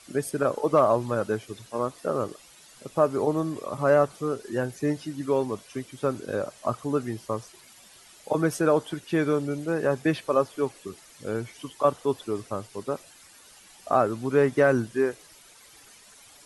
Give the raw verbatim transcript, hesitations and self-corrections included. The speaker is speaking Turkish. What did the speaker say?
Mesela o da Almanya'da yaşıyordu falan filan ama e, tabii onun hayatı yani seninki gibi olmadı. Çünkü sen e, akıllı bir insansın. O mesela o Türkiye'ye döndüğünde yani beş parası yoktu. E, Stuttgart'ta oturuyordu kanka o da. Abi buraya geldi.